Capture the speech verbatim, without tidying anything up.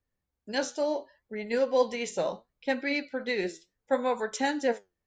Neste renewable diesel can be produced from over ten different